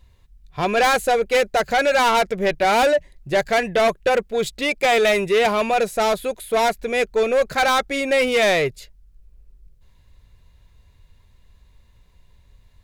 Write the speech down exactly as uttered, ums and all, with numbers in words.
हमरासभकेँ तखन राहत भेटल जखन डाक्टर पुष्टि कयलनि जे हमर सासुक स्वास्थ्यमे कोनो खरापी नहि अछि।